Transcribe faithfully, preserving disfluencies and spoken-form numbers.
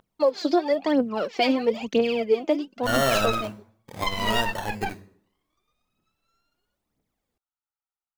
مبسوطة ان انت ب- فاهم الحكاية دي، انت ليك برضه اه اه، قصتها. يعني انا تحدي